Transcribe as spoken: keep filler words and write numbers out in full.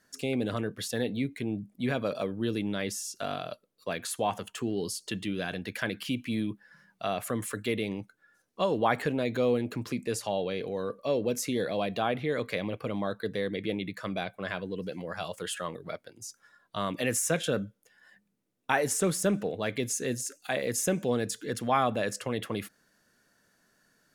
game and one hundred percent it, you can you have a, a really nice uh, like swath of tools to do that and to kind of keep you uh, from forgetting, oh, why couldn't I go and complete this hallway? Or, oh, what's here? Oh, I died here. Okay, I'm going to put a marker there. Maybe I need to come back when I have a little bit more health or stronger weapons. Um, and it's such a, I, it's so simple. Like it's it's I, it's simple and it's it's wild that it's twenty twenty-four.